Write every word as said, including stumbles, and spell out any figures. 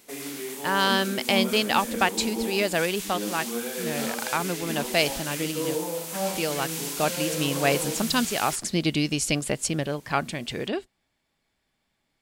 Um, and then after about two, three years, I really felt like, you know, I'm a woman of faith, and I really, you know, feel like God leads me in ways. And sometimes He asks me to do these things that seem a little counterintuitive.